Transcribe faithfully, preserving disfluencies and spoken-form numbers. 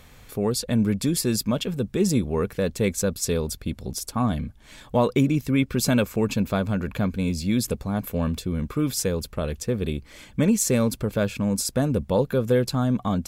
force and reduces much of the busy work that takes up salespeople's time. While eighty-three percent of Fortune five hundred companies use the platform to improve sales productivity, many sales professionals spend the bulk of their time on